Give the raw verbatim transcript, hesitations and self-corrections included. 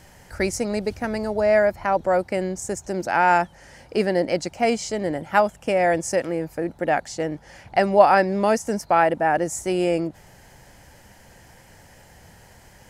increasingly becoming aware of how broken systems are, even in education and in healthcare and certainly in food production. And what I'm most inspired about is seeing